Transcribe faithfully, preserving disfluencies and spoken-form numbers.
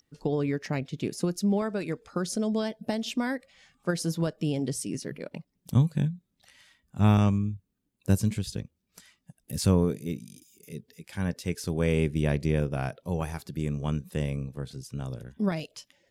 goal you're trying to do. So it's more about your personal benchmark versus what the indices are doing. Okay. Um, that's interesting. So it, it, it kind of takes away the idea that, oh, I have to be in one thing versus another. Right.